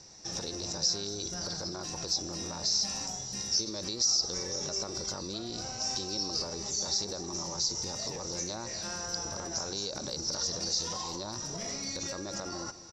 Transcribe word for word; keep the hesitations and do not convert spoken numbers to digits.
terindikasi terkena covid sembilan belas. Tim medis eh, datang ke kami ingin mengklarifikasi dan mengawasi pihak keluarganya, barangkali ada interaksi dan sebagainya, dan kami akan